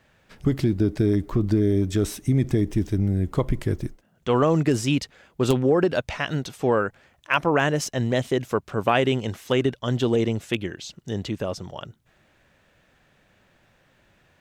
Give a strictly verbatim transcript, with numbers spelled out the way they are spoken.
quickly that they could uh, just imitate it and uh, copycat it. Doron Gazit was awarded a patent for apparatus and method for providing inflated undulating figures in two thousand one.